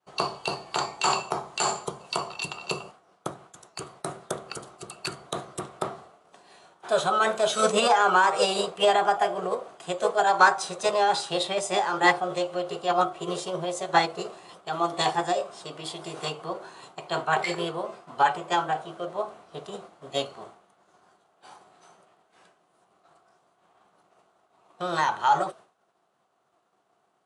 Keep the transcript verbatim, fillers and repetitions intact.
তো সম্মানিত সুধী, আমার এই পেয়ারা পাতাগুলো থেতো করা বা ছেঁচে নেওয়া শেষ হয়েছে। আমরা এখন দেখবো এটি কেমন ফিনিশিং হয়েছে বা এটি কেমন দেখা যায় সেই বিষয়টি দেখব। একটা বাটি নেব, বাটিতে আমরা কি করব এটি দেখব। না ভালো